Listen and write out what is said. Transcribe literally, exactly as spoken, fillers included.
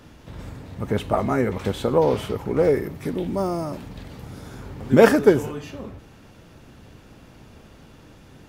מבקש פעמיים, מבקש שלוש וכולי, כאילו מה... מלאכת איזה?